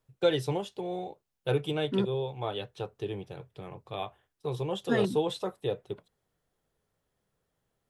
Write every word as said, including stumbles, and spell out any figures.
しっかりその人もやる気ないけうん。ど、まあやっちゃってるみたいなことなのか、その、その人はい。がそうしたくてやってる